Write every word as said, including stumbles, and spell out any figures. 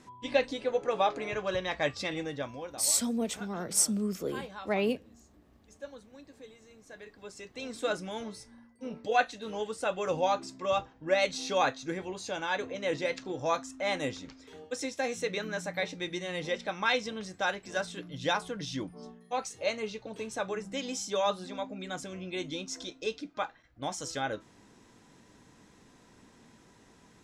Fica aqui que eu vou provar. Primeiro eu vou ler minha cartinha linda de amor da Rosa. So much more smoothly, right? Estamos muito felizes em saber que você tem em suas mãos um pote do novo sabor Rox Pro Red Shot, do revolucionário energético Rox Energy. Você está recebendo nessa caixa a bebida energética mais inusitada que já surgiu. Rox Energy contém sabores deliciosos e uma combinação de ingredientes que equipa... Nossa senhora...